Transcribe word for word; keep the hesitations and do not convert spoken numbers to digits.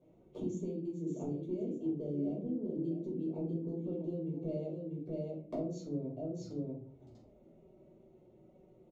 He said this is obvious if the level will need to be undergo further repair, repair elsewhere, elsewhere.